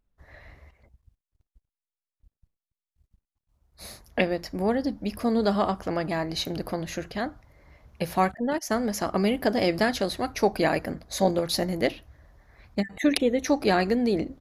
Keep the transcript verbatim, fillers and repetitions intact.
Evet, bu arada bir konu daha aklıma geldi şimdi konuşurken. E farkındaysan mesela Amerika'da evden çalışmak çok yaygın son dört senedir. Yani Türkiye'de çok yaygın değil.